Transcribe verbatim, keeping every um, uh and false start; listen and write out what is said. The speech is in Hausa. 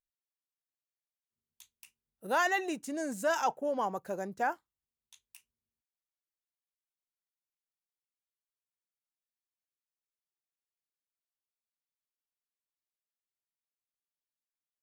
Ranar Litinin za a koma makaranta?